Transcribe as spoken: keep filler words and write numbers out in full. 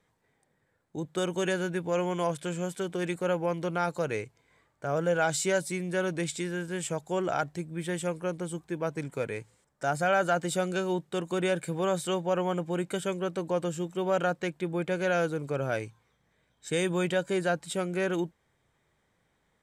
উত্তর কোরিয়া যদি পরমাণু অস্ত্রশস্ত্র তৈরি করা বন্ধ না করে তাহলে রাশিয়া চীন যেন দেশটিতে সকল আর্থিক বিষয় সংক্রান্ত চুক্তি বাতিল করে। তাছাড়া জাতিসংঘে উত্তর কোরিয়ার ক্ষেপণাস্ত্র ও পরমাণু পরীক্ষা সংক্রান্ত গত শুক্রবার রাতে একটি বৈঠকের আয়োজন করা হয়। সেই বৈঠকেই জাতিসংঘের